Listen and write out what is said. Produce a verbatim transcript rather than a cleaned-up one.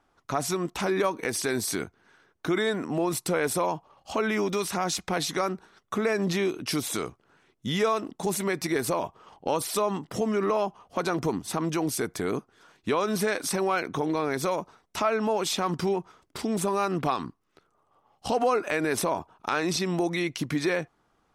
가슴 탄력 에센스, 그린 몬스터에서 헐리우드 사십팔 시간 클렌즈 주스, 이연 코스메틱에서 어썸 포뮬러 화장품 삼 종 세트, 연세 생활 건강에서 탈모 샴푸 풍성한 밤, 허벌앤에서 안심모기 기피제